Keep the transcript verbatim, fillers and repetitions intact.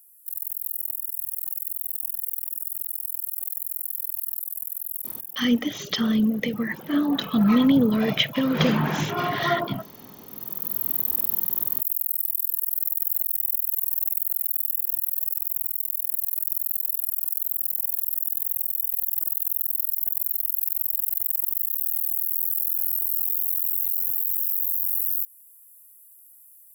By this time, they were found on many large buildings.